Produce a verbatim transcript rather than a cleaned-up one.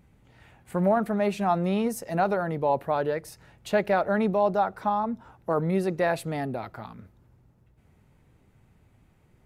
For more information on these and other Ernie Ball projects, check out ernie ball dot com or music dash man dot com.